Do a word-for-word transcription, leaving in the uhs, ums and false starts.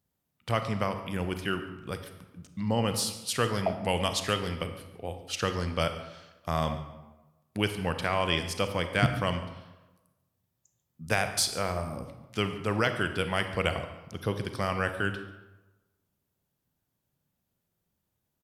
talking about, you know, with your like moments struggling, well, not struggling, but well, struggling, but um, with mortality and stuff like that from that, uh, the, the record that Mike put out, the Cokie the Clown record.